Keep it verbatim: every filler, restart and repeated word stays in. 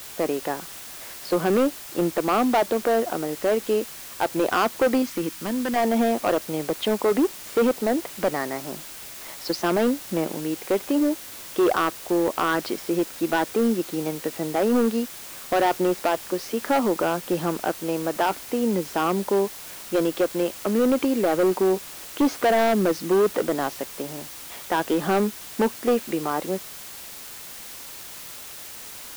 کرے گا۔ سو ہمیں ان تمام باتوں پر عمل کر کے اپنے آپ کو بھی صحت مند بنانا ہے اور اپنے بچوں کو بھی صحت مند بنانا ہے۔ سو سامعین، میں امید کرتی ہوں کہ آپ کو آج صحت کی باتیں یقیناً پسند آئی ہوں گی اور آپ نے اس بات کو سیکھا ہوگا کہ ہم اپنے مدافعتی نظام کو یعنی کہ اپنے امیونٹی لیول کو کس طرح مضبوط بنا سکتے ہیں تاکہ ہم مختلف بیماریوں